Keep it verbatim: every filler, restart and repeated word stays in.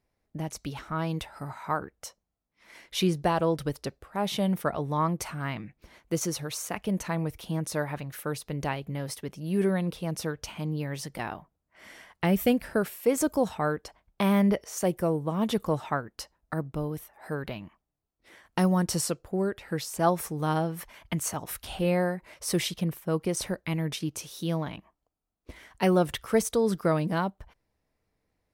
that's behind her heart. She's battled with depression for a long time. This is her second time with cancer, having first been diagnosed with uterine cancer ten years ago. I think her physical heart and psychological heart are both hurting. I want to support her self-love and self-care so she can focus her energy to healing. I loved crystals growing up,